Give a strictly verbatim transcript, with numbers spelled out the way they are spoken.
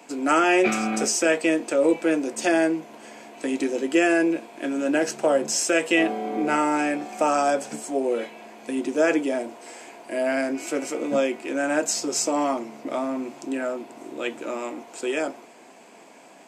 The nine to second to open the ten, then you do that again, and then the next part, second, nine, five, four, then you do that again, and for the, for like, and then that's the song, um, you know, like, um, so yeah.